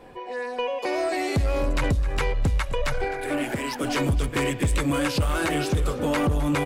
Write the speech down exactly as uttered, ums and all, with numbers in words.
Ты не веришь, почему ты переписки мои шаришь, ты как по урону.